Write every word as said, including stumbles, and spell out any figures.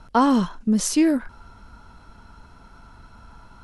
Ah, monsieur!